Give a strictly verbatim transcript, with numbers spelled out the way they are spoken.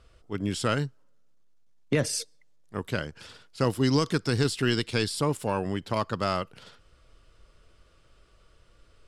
wouldn't you say? Yes. Okay. So if we look at the history of the case so far, when we talk about